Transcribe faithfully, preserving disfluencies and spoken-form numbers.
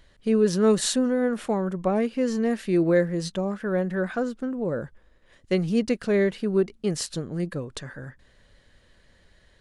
He was no sooner informed by his nephew where his daughter and her husband were, than he declared he would instantly go to her.